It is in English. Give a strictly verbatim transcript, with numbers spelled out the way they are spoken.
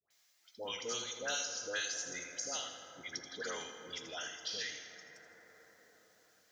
One close glass best names time, it will grow in light shade.